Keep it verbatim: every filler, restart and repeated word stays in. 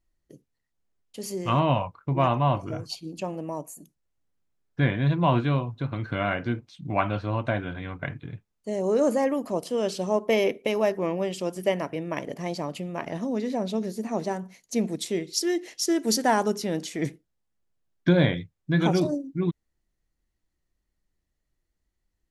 就是哦，酷那个爸的帽子，有形状的帽子。对，那些帽子就就很可爱，就玩的时候戴着很有感觉。对，我有在入口处的时候被被外国人问说这在哪边买的，他也想要去买，然后我就想说，可是他好像进不去，是不是？是不是不是大家都进得去？对，那个好像入入